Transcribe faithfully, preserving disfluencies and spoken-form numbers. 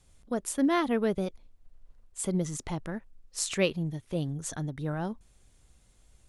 "What's the matter with it?" said Missus Pepper, straightening the things on the bureau.